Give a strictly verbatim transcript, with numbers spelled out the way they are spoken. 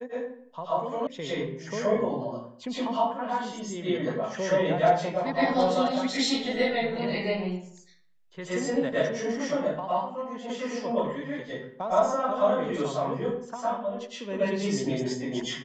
Patronun şey şöyle olmalı. Şimdi patron her şeyi isteyebilir. Bak şöyle gerçekten. Ve patronu hiçbir şekilde memnun edemeyiz. Kesinlikle. Çünkü şöyle patron bir şey şuna bakıyor, diyor ki ben sana para veriyorsam diyor, sen bana çıktı vereceksin benim istediğim çıktı.